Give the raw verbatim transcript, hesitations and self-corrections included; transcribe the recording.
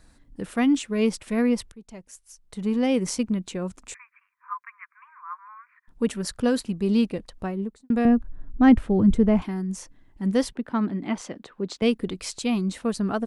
The French raised various pretexts to delay the signature of the treaty, hoping that meanwhile Mons, which was closely beleaguered by Luxembourg, might fall into their hands, and thus become an asset which they could exchange for some other